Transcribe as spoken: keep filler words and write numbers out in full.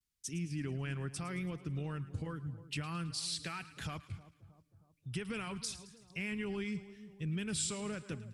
It's easy to win. We're talking about the more important John Scott Cup, given out annually in Minnesota at the